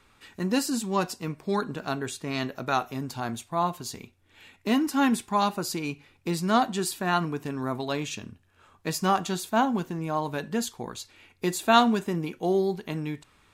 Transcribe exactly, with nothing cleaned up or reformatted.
And this is what's important to understand about end times prophecy. End times prophecy is not just found within Revelation. It's not just found within the Olivet Discourse. It's found within the Old and New Testament.